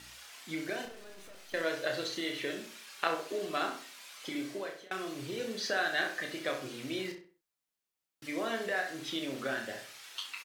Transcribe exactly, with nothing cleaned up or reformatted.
Uganda Manufacturers Association au umma kilikuwa chama muhimu sana katika kuhimiza viwanda nchini Uganda.